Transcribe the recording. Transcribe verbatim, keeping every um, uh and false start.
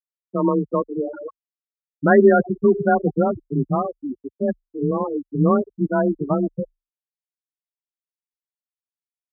Someone got to the hour. Maybe I should talk about the drugs and parties, the thefts and lies, the nights and days of uncertainty.